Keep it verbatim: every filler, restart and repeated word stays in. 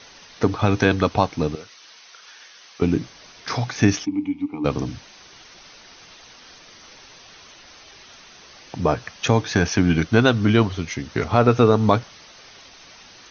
Harita hem de patladı. Böyle çok sesli bir düdük alırdım. Bak çok sesli bir düdük. Neden biliyor musun çünkü? Haritadan bak.